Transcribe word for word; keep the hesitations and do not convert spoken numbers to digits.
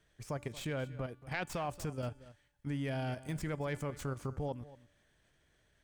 It's like it should, but hats off to the the uh, N C double A folks for, for pulling